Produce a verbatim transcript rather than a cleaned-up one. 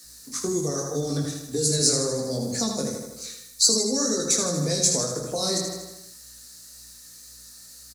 improve our own business, our own company. So the word or term benchmark applies